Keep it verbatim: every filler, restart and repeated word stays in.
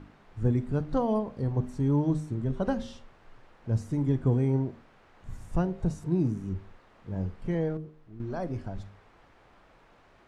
ולקראתו הם הוציאו סינגל חדש. לסינגל קוראים פנטסניז, להרכב אולי ניחשת.